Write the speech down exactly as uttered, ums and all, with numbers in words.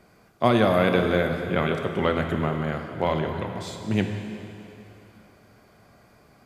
ajaa edelleen ja jotka tulee näkymään meidän vaaliohjelmassa. Mihin